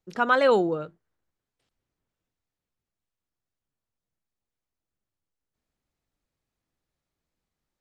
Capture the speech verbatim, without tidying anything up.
Camaleoa.